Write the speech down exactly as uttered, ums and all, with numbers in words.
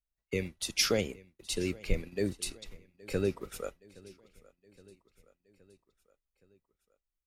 him to train until he became a noted calligrapher.